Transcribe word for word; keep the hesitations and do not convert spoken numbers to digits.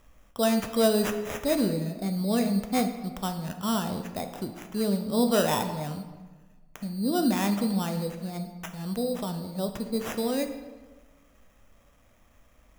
Glance grows steadier and more intense upon your eyes that keep stealing over at him. Can you imagine why his hand trembles on the hilt of his sword?